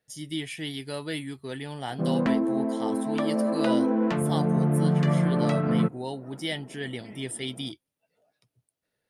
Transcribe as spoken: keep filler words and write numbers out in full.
基地是一个位于格陵兰岛北部卡苏伊特萨普自治市的美国无建制领地飞地。